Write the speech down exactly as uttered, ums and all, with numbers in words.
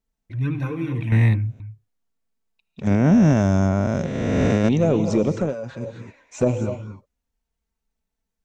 جامدة أوي يا جدعان. آه جميلة وزيارتها خ- سهلة.